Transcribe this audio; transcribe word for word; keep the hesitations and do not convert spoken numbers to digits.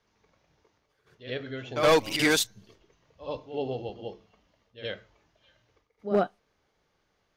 Yeah, we go. Oh, here's. Oh, whoa, whoa, whoa, whoa. There. What?